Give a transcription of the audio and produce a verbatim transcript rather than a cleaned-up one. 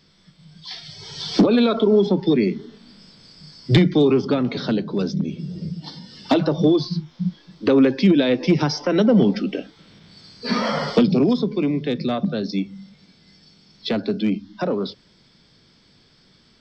ولې لا تر اوسه پورې دوی په ارزګان کې خلک وزني؟ هلته خو اوس دولتي ولایتي هسته نه ده موجوده، بل تر اوسه پورې موږ ته اطلاعات راځي چې هلته دوی هره ورځ